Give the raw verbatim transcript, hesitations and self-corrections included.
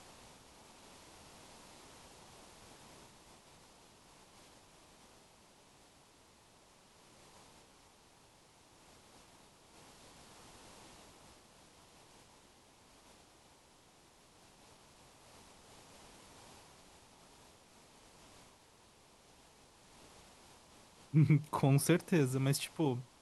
Com certeza, mas tipo.